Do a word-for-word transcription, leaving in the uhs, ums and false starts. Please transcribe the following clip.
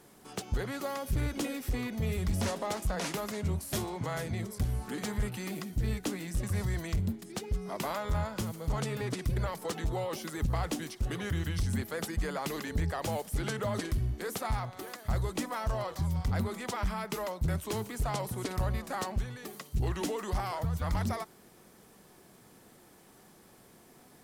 Baby, gon' feed me, feed me. This your backside, it doesn't look so minute. Freaky, freaky, big Chris, easy with me. Abala, I'm a honey lady, pin out for the wall. She's a bad bitch. Mini Riri, she's a fancy girl. I know they make her up. Silly doggy, it's up. I go give my rod, I go give my hard rock. Then to Obi's house, so they run the town. Odu Modu house, now matchala.